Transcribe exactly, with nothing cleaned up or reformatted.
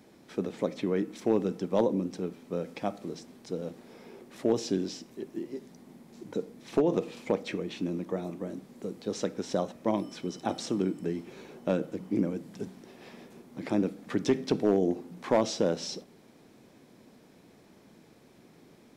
for the fluctuate for the development of uh, capitalist uh, forces, it, it, the, for the fluctuation in the ground rent, that just like the South Bronx was absolutely, uh, a, you know, a, a, a kind of predictable process